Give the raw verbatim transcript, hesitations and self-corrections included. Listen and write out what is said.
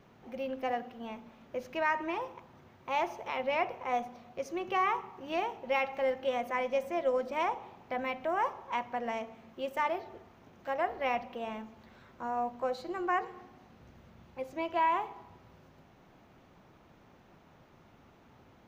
Green colour की हैं। इसके बाद में एस रेड एस, इसमें क्या है, ये रेड कलर के हैं सारे, जैसे रोज है, टमाटो है, एप्पल है, ये सारे कलर रेड के हैं। और क्वेश्चन नंबर इसमें क्या है,